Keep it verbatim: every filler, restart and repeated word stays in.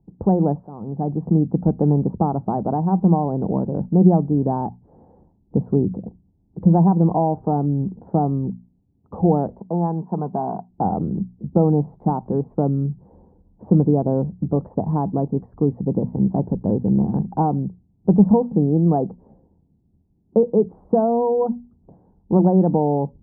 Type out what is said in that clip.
playlist songs. I just need to put them into Spotify, but I have them all in order. Maybe I'll do that this week because I have them all from from Court and some of the um, bonus chapters from some of the other books that had like exclusive editions. I put those in there. Um, but this whole scene, like, it, it's so relatable